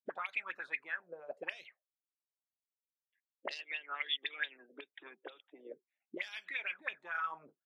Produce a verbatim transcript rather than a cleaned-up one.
for talking with us again uh, today. Hey, man, how are you doing? It's good to talk to you. Yeah, I'm good. I'm good. Um,